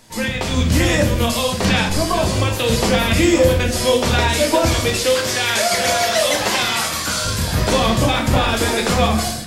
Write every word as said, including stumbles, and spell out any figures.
Brand new jazz on the old top. Come on, my toes dry. Yeah. When the smoke light, you come in short shot. Bar five five in the car.